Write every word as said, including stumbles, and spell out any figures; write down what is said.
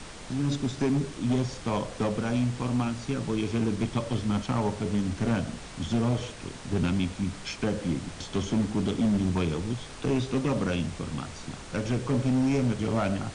W związku z tym jest to dobra informacja, bo jeżeli by to oznaczało pewien trend wzrostu dynamiki szczepień w stosunku do innych województw, to jest to dobra informacja. Także kontynuujemy działania